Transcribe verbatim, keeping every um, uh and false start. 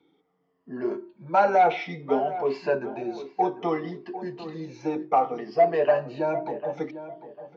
Le Malachigan possède des otolithes utilisés par les Amérindiens pour confectionner